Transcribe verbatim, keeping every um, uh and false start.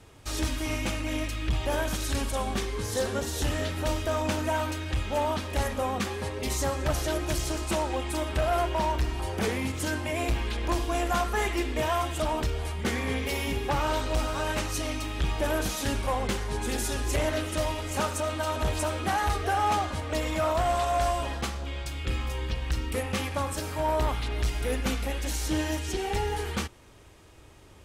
是第你的失踪，什么时候都让我感动。你想我想的是做我做的梦，陪着你不会浪费一秒钟。与你划过爱情的时空，全世界的钟吵吵闹闹吵闹都没用。跟你保证过，跟你看着世界。